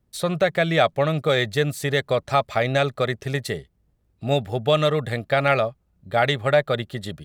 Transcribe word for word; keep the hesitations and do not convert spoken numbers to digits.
ଆସନ୍ତାକାଲି ଆପଣଙ୍କ ଏଜେନ୍ସିରେ କଥା ଫାଇନାଲ୍ କରିଥିଲି ଯେ ମୁଁ ଭୁବନରୁ ଢେଙ୍କାନାଳ ଗାଡ଼ି ଭଡ଼ା କରିକି ଯିବି ।